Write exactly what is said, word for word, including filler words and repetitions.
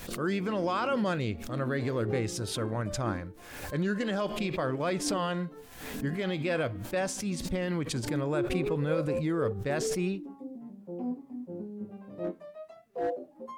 or even a lot of money on a regular basis or one time. And you're going to help keep our lights on. You're going to get a besties pin, which is going to let people know that you're a bestie.